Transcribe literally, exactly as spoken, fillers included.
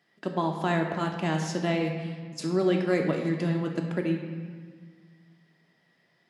Cabal Fire podcast today. It's really great what you're doing with the pretty